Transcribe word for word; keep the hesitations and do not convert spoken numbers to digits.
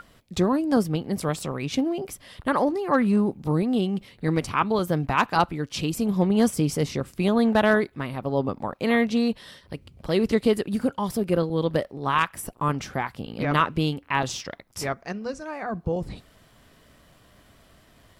during those maintenance restoration weeks, not only are you bringing your metabolism back up, you're chasing homeostasis, you're feeling better, you might have a little bit more energy, like play with your kids. You can also get a little bit lax on tracking and yep. not being as strict. Yep. And Liz and I are both